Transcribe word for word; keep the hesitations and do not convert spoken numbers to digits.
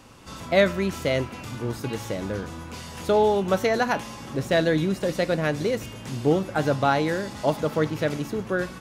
every cent goes to the seller. So, masaya lahat. The seller used our second-hand list both as a buyer of the forty seventy Super